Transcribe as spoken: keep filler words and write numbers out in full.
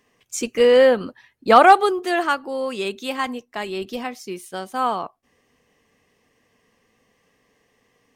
지금 여러분들하고 얘기하니까 얘기할 수 있어서